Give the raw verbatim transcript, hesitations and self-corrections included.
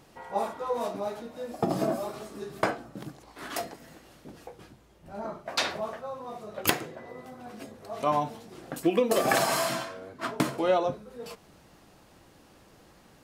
Bakkal var, marketin arkasındaki. Aha, bakkal var zaten. Tamam. Buldun mu? Evet. Koyalım.